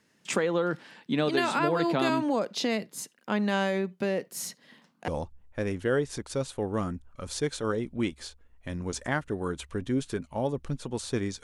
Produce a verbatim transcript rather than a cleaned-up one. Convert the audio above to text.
trailer. You know, you there's know, more to come. I will go and watch it. I know, but uh... had a very successful run of six or eight weeks and was afterwards produced in all the principal cities